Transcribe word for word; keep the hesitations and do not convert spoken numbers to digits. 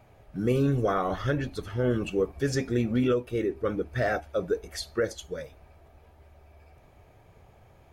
Meanwhile, hundreds of homes were physically relocated from the path of the expressway.